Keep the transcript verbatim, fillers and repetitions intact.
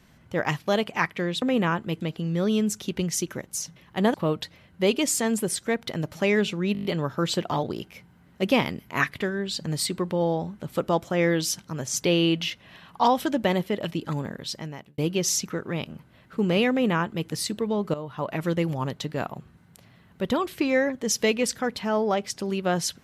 Their athletic actors may not make making millions keeping secrets. Another quote, Vegas sends the script and the players read and rehearse it all week. Again, actors and the Super Bowl, the football players on the stage, all for the benefit of the owners and that Vegas secret ring, who may or may not make the Super Bowl go however they want it to go. But don't fear, this Vegas cartel likes to leave us